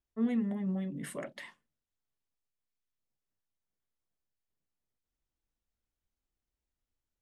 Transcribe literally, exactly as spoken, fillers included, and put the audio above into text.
Muy, muy, muy, muy fuerte.